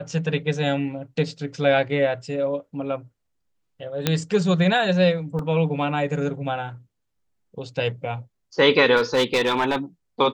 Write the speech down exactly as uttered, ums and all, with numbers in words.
अच्छे तरीके से हम टिप्स ट्रिक्स लगा के अच्छे और मतलब जो स्किल्स होती है ना, जैसे फुटबॉल को घुमाना, इधर उधर घुमाना, उस टाइप का। सही कह रहे हो, सही कह रहे हो। मतलब तो